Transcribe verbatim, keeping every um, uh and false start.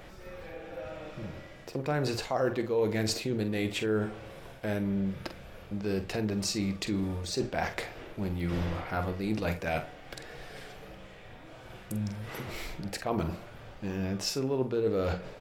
Sometimes it's hard to go against human nature and the tendency to sit back when you have a lead like that. It's coming. And it's a little bit of a